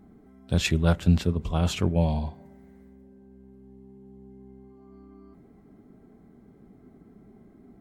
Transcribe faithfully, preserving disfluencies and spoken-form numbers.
that she left into the plaster wall.